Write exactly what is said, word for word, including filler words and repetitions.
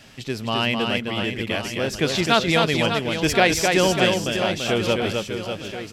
his mind and like redid the guest list because she's not the only one. This guy still shows up.